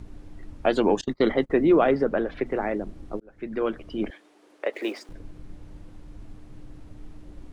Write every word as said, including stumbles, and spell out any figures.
عايز ابقى وصلت للحته دي، وعايز ابقى لفيت العالم او لفيت دول كتير اتليست.